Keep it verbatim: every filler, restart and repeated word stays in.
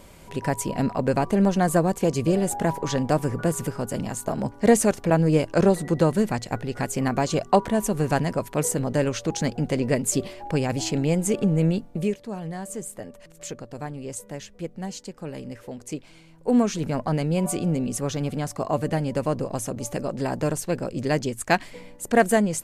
W aplikacji M-Obywatel można załatwiać wiele spraw urzędowych bez wychodzenia z domu. Resort planuje rozbudowywać aplikację na bazie opracowywanego w Polsce modelu sztucznej inteligencji. Pojawi się między innymi wirtualny asystent. W przygotowaniu jest też piętnaście kolejnych funkcji. Umożliwią one między innymi złożenie wniosku o wydanie dowodu osobistego dla dorosłego i dla dziecka, sprawdzanie